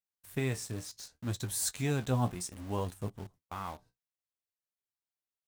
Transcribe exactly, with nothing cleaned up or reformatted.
fiercest, most obscure derbies in world football. Wow.